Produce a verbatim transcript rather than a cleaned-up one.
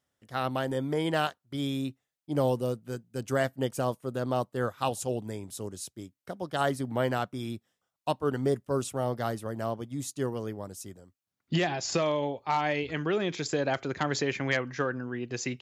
the combine that may not be, you know, the the the draft nicks out for them out there, household names, so to speak. A couple guys who might not be upper to mid first round guys right now, but you still really want to see them. Yeah, so I am really interested after the conversation we had with Jordan Reed to see